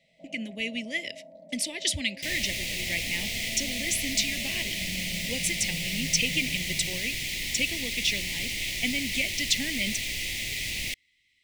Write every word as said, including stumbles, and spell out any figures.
in the way we live. And so I just want to encourage everybody right now to listen to your body. What's it telling you? Take an inventory, take a look at your life, and then get determined